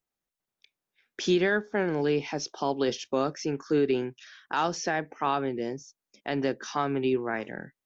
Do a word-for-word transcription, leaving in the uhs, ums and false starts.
Peter Farrelly has published books including "Outside Providence" and "The Comedy Writer".